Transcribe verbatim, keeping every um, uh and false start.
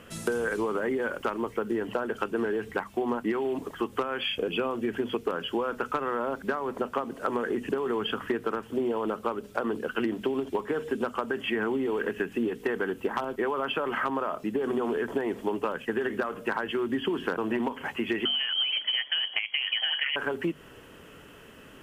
الوضعيه تاع المصلبيه نتاع اللي قدمها رئاسه الحكومه يوم ستة عشر جانفي ألفين وستة عشر، وتقرر دعوه نقابه امن رئيس الدوله والشخصيات الرسميه ونقابه امن اقليم تونس وكافه النقابات الجهويه والاساسيه التابعه للاتحاد الى وضع الشاره الحمراء بدايه من يوم الاثنين ثمانية عشر. كذلك دعوه الاتحاد الجوي بسوسه تنظيم وقف احتجاجي خلفيه